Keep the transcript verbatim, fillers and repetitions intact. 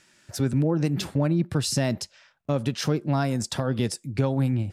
with more than twenty percent of Detroit Lions targets going